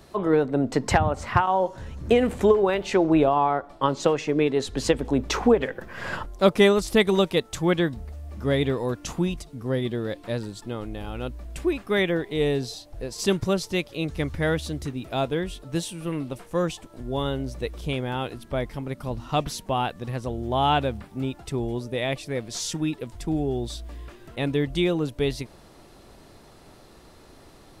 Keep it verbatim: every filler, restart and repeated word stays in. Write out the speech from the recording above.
Algorithm to tell us how influential we are on social media, specifically Twitter. Okay, let's take a look at Twitter Grader, or Tweet Grader as it's known now. Now, Tweet Grader is simplistic in comparison to the others. This was one of the first ones that came out. It's by a company called HubSpot that has a lot of neat tools. They actually have a suite of tools, and their deal is basically